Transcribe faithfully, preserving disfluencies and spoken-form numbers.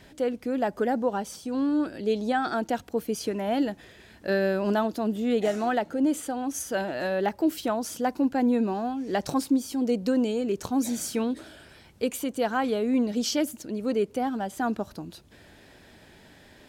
tels que la collaboration, les liens interprofessionnels. Euh, on a entendu également la connaissance, euh, la confiance, l'accompagnement, la transmission des données, les transitions, et cetera. Il y a eu une richesse au niveau des termes assez importante.